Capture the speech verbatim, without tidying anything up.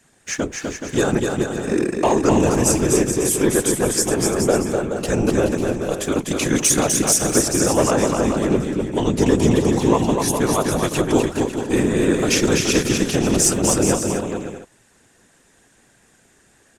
Şu, şu, şu, yani, yani, yani aldığım nefesi sürekli tutmak istemiyorum. Ben, ben kendi derdime atıyorum iki üç saatlik serbest bir zaman ayırmayayım. Onu dilediğim gibi kullanmak istiyorum. Tabii ki bu e, aşırı şekilde kendimi sıkmadan yapın.